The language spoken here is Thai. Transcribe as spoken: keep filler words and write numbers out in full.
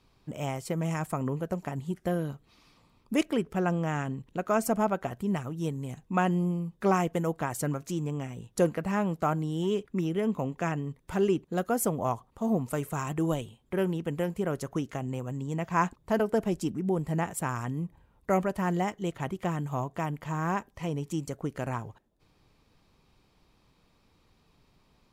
แอร์ใช่ไหมฮะฝั่งนู้นก็ต้องการฮีตเตอร์วิกฤตพลังงานแล้วก็สภาพอากาศที่หนาวเย็นเนี่ยมันกลายเป็นโอกาสสำหรับจีนยังไงจนกระทั่งตอนนี้มีเรื่องของการผลิตแล้วก็ส่งออกผ้าห่มไฟฟ้าด้วยเรื่องนี้เป็นเรื่องที่เราจะคุยกันในวันนี้นะคะท่านดร.ไพจิตรวิบูลย์ธนสารรองประธานและเลขาธิการหอการค้าไทยในจีนจะคุยกับเรา